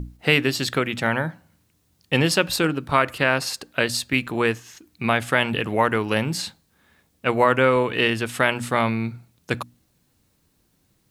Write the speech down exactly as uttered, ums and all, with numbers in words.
Hey, this is Cody Turner. In this episode of the podcast, I speak with my friend Eduardo Lins. Eduardo is a friend from the